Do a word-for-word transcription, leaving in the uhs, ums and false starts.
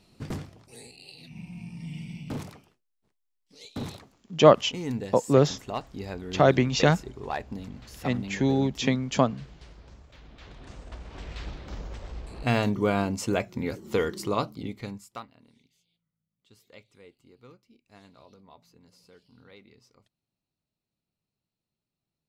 George Outless 拆冰虾 and Chu Ching Chuan. And when selecting your third slot, you can stun enemies. Just activate the ability and all the mobs in a certain radius of